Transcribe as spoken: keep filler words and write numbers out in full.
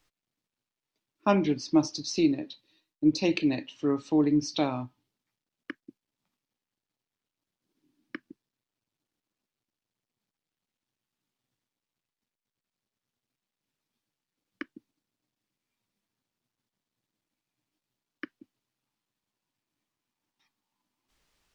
Hundreds must have seen it and taken it for a falling star.